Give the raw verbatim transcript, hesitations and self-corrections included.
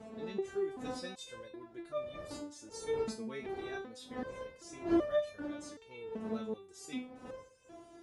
and in truth this instrument would become useless as soon as the weight of the atmosphere should exceed the pressure ascertained at the level of the sea.